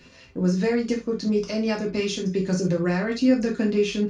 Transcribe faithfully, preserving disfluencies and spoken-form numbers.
It was very difficult to meet any other patients because of the rarity of the condition,